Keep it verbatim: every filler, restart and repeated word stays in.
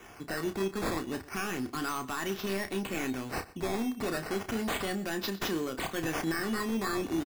thirty-three percent with Prime on all body care and candles. Then get a fifteen stem bunch of tulips for just nine ninety-nine each.